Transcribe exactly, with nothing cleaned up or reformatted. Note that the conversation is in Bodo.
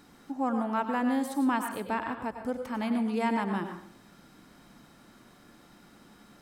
महर नङाब्लानो समाज एबा आफादफोर थानाय नंलिया नामा?